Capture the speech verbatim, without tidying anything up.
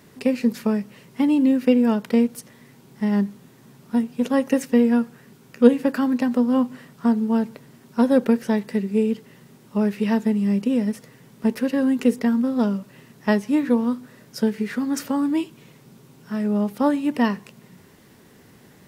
notifications for any new video updates. And if you like this video, leave a comment down below on what other books I could read, or if you have any ideas. My Twitter link is down below, as usual, so if you promise follow me, I will follow you back.